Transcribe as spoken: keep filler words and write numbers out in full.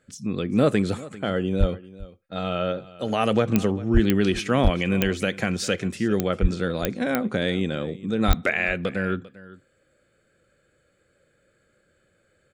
It's like nothing's overpowered, you know. Uh, a lot of weapons are really, really strong, and then there's that kind of second tier of weapons that are like, eh, okay, you know, they're not bad, but they're